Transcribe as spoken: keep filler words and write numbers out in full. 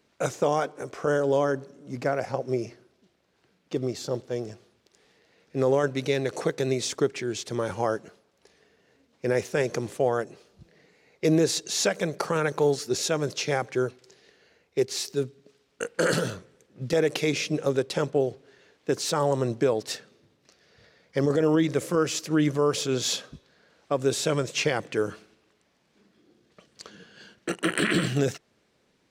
a thought, a prayer, Lord, you got to help me, give me something. And the Lord began to quicken these scriptures to my heart, and I thank him for it. In this Second Chronicles, the seventh chapter, it's the dedication of the temple that Solomon built. And we're going to read the first three verses of the seventh chapter.